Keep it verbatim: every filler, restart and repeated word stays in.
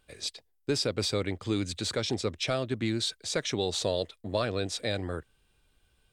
This episode includes discussions of child abuse, sexual assault, violence, and murder.